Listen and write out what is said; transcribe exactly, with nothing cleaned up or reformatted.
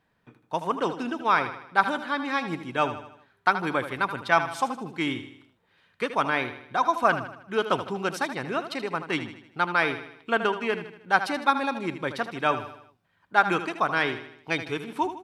Có vốn đầu tư nước ngoài đạt hơn hai mươi hai nghìn tỷ đồng, tăng mười bảy phẩy năm phần trăm so với cùng kỳ. Kết quả này đã góp phần đưa tổng thu ngân sách nhà nước trên địa bàn tỉnh năm nay lần đầu tiên đạt trên ba mươi lăm nghìn bảy trăm tỷ đồng. Đạt được kết quả này, ngành thuế Vĩnh Phúc